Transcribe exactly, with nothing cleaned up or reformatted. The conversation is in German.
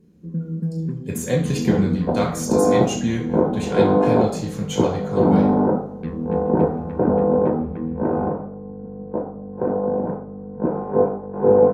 Letztendlich gewinnen die Ducks das Endspiel durch einen Penalty von Charlie Conway.